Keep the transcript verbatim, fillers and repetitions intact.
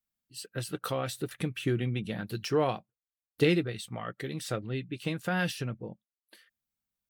as the cost of computing began to drop. Database marketing suddenly became fashionable.